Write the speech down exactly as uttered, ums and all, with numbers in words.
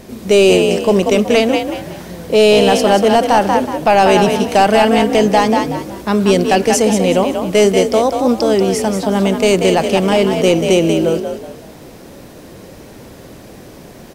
del comité en pleno eh, en las horas de la tarde para verificar realmente el daño ambiental que se generó desde todo punto de vista, no solamente desde la quema del, del, del, de los